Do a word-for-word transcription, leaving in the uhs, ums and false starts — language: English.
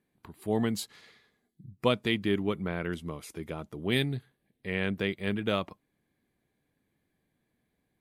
performance, but they did what matters most. They got the win, and they ended up